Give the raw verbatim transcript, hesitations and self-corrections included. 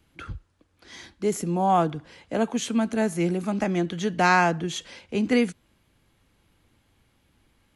Desse modo, ela costuma trazer levantamento de dados, entrevistas,